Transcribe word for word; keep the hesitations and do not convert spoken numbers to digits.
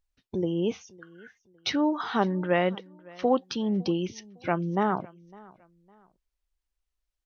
place two hundred fourteen days from now.